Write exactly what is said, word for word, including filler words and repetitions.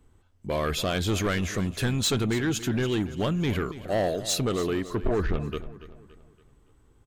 Bar sizes range from ten centimeters to nearly one meter, all similarly proportioned.